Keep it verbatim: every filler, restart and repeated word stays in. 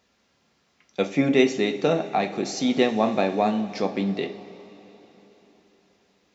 A few days later I could see them one by one dropping dead